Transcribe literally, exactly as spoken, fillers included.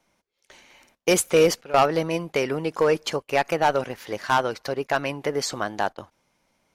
Este es probablemente el único hecho que ha quedado reflejado históricamente de su mandato.